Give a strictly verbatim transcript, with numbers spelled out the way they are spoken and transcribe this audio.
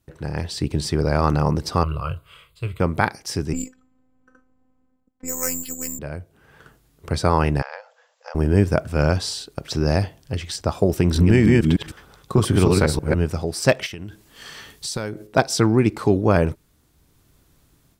now, so you can see where they are now on the timeline. So if you come back to the rearranger window, press I now, and we move that verse up to there. As you can see, the whole thing's moved. Of course, we could also move the whole section. So that's a really cool way.